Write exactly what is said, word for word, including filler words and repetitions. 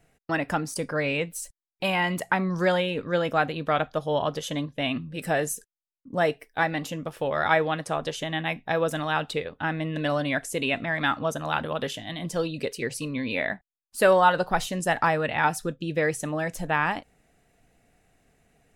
when it comes to grades. And I'm really, really glad that you brought up the whole auditioning thing because, like I mentioned before, I wanted to audition and I, I wasn't allowed to. I'm in the middle of New York City at Marymount, wasn't allowed to audition until you get to your senior year. So a lot of the questions that I would ask would be very similar to that.